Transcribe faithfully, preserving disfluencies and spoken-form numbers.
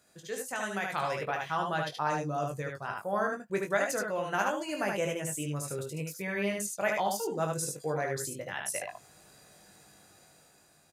was just telling my colleague about how much I love their platform. With Red Circle, not only am I getting a seamless hosting experience, but I also love the support I receive in ad sale.